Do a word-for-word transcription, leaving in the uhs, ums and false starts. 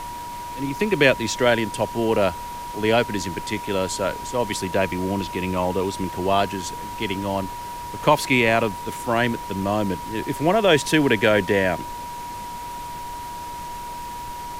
And you think about the Australian top order, well, the openers in particular, so, so obviously Davey Warner's getting older, Usman Khawaja's getting on, Bukowski out of the frame at the moment. If one of those two were to go down,